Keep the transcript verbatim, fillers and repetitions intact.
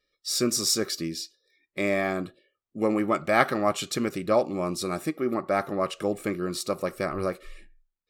since the sixties. And when we went back and watched the Timothy Dalton ones, and I think we went back and watched Goldfinger and stuff like that, and we're like,